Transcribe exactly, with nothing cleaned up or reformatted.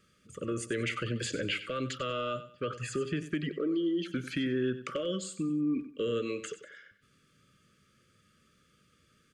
ist alles dementsprechend ein bisschen entspannter. Ich mache nicht so viel für die Uni, ich bin viel draußen und